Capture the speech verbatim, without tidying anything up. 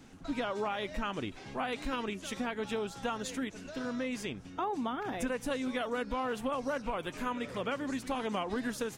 We got Riot Comedy. Riot Comedy, Chicago Joe's down the street. They're amazing. Oh, my. Did I tell you we got Red Bar as well? Red Bar, the comedy club. Everybody's talking about. Reader says